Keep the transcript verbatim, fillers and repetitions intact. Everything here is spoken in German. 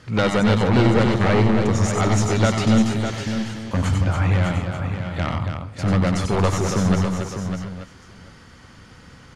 da seine Rolle übertragen, das ist alles relativ und von daher, ja, sind wir ganz froh, dass es so